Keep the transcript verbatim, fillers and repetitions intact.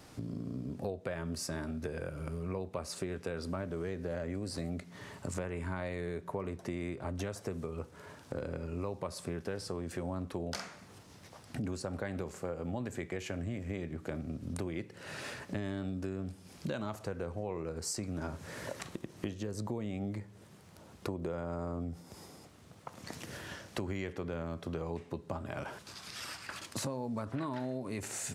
op-amps and uh, low-pass filters. By the way, they are using a very high-quality adjustable uh, low-pass filter, so if you want to do some kind of uh, modification here, here you can do it. And uh, then after the whole uh, signal is just going to the um, to here to the to the output panel. So, but now if